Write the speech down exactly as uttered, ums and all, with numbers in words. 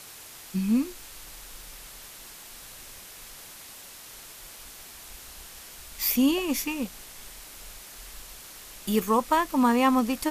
Mhm. Sí, sí. Y ropa, como habíamos dicho,